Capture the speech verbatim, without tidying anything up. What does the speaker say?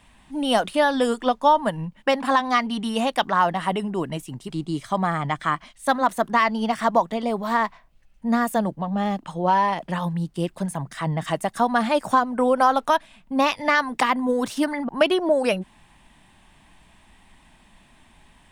เหนี่ยวที่ระลึกแล้วก็เหมือนเป็นพลังงานดีๆให้กับเรานะคะดึงดูดในสิ่งที่ดีๆเข้ามานะคะสำหรับสัปดาห์นี้นะคะบอกได้เลยว่าน่าสนุกมากๆเพราะว่าเรามีเกสต์คนสำคัญนะคะจะเข้ามาให้ความรู้เนาะแล้วก็แนะนำการมูที่มันไม่ได้มูอย่าง